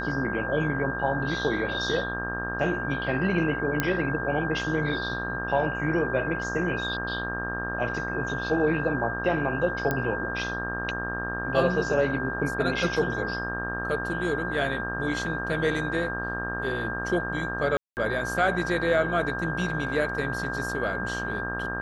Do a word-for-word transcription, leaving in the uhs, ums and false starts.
sekiz milyon, on milyon pound'u bir koyuyor masaya. Sen kendi ligindeki oyuncuya da gidip on on beş milyon pound, euro vermek istemiyorsun. Artık futbol o yüzden maddi anlamda çok zorlaştı. Galatasaray gibi kulüplerin işi çok zor. Katılıyorum. Yani bu işin temelinde e, çok büyük para var. Yani sadece Real Madrid'in bir milyar temsilcisi varmış. E,